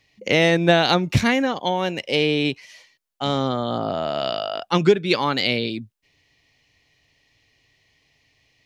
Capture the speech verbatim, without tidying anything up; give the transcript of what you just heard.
and uh, I'm kind of on a. Uh, I'm going to be on a